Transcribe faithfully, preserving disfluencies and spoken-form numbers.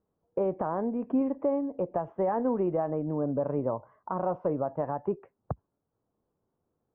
Eta handik irten eta Zeanurira nahi nuen berriro, arrazoi bategatik.